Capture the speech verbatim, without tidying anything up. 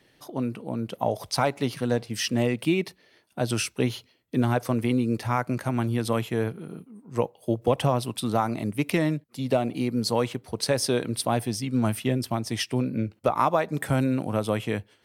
und, und auch zeitlich relativ schnell geht. Also sprich, innerhalb von wenigen Tagen kann man hier solche Ro- Roboter sozusagen entwickeln, die dann eben solche Prozesse im Zweifel sieben mal vierundzwanzig Stunden bearbeiten können oder solche